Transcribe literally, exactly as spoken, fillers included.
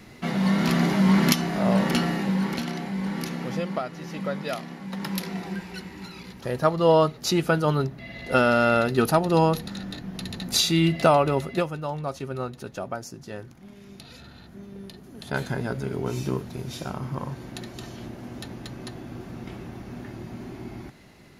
好，我先把机器关掉。对，差不多七分钟的，呃，有差不多七到六分六分钟到七分钟的搅拌时间。现在看一下这个温度，等一下哈。